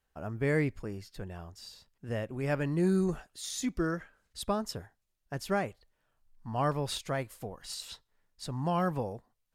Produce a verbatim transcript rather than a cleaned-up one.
I'm very pleased to announce that we have a new super sponsor. That's right, Marvel Strike Force. So Marvel